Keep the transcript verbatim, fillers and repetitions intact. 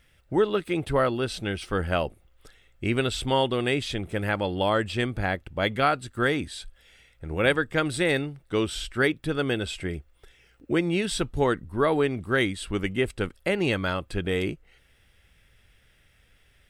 We're looking to our listeners for help. Even a small donation can have a large impact by God's grace, and whatever comes in goes straight to the ministry. When you support Grow in Grace with a gift of any amount today,